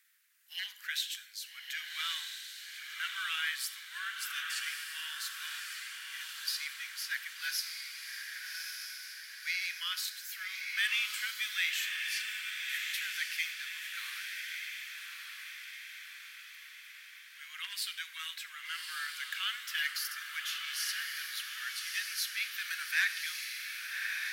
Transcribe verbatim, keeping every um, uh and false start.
All Christians would do well to memorize the words that Saint Paul spoke in this evening's second lesson. We must, through many tribulations, enter the kingdom of God. We would also do well to remember the context in which he said those words. He didn't speak them in a vacuum.